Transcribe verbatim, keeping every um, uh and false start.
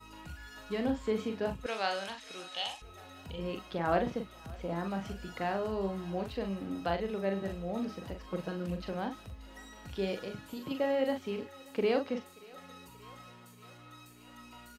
Yo no sé si tú has probado una fruta eh, que ahora se, se ha masificado mucho en varios lugares del mundo, se está exportando mucho más, que es típica de Brasil, creo que es